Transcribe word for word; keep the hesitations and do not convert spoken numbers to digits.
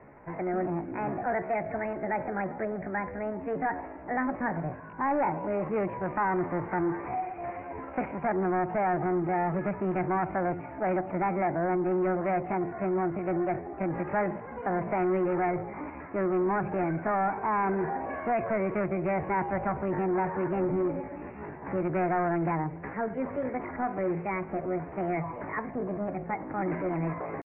And, and other players coming in, the likes of Mike Breen from back from injury, so a lot of positives. Ah, yeah, we're huge performances from six or seven of our players, and uh, we just need to get more fellas right up to that level, and then you'll get a chance to, once you didn't get ten to twelve fellas playing really well, you'll win most games. So, um, great credit to Jason after a tough weekend last weekend. He's He had a great hour in Ghana. How do you feel with recovery, Jack, with players? Obviously, the day the fun game is